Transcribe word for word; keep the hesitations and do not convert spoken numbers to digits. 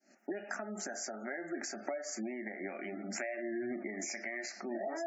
That comes as a very big surprise to me that you're in band in secondary school.